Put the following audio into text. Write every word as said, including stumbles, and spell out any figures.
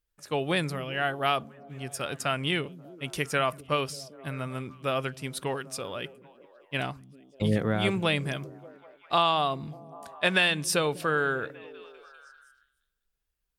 goal wins. We're like, all right, Rob, it's it's on you. And kicked it off the post, and then the, the other team scored. So like, you know, you, you can blame him. Um, and then so for